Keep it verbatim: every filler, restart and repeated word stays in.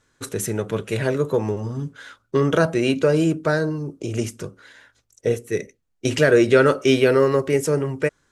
guste, sino porque es algo como un, un rapidito ahí, pan y listo. Este, y claro, y yo no, y yo no, no pienso en un peso